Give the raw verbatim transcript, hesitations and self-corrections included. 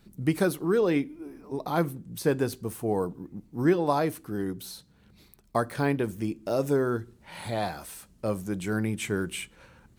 Because really, I've said this before, real life groups are kind of the other half of the Journey Church